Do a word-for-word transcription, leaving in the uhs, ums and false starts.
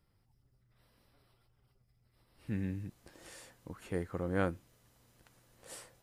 음, 오케이. 그러면